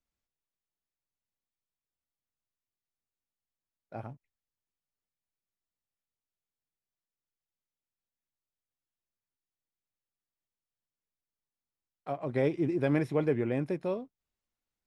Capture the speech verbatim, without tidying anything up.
Ajá. Ah, ok, ¿Y, y también es igual de violenta y todo?